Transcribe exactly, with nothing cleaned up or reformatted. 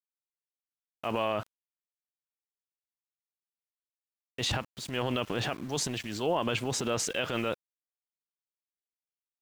Aber ich habe es mir hundert, ich hab, wusste nicht wieso, aber ich wusste, dass Eren